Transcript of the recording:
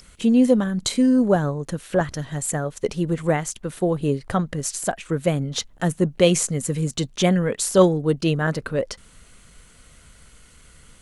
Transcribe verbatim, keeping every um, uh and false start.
She knew the man too well to flatter herself that he would rest before he had compassed such revenge as the baseness of his degenerate soul would deem adequate.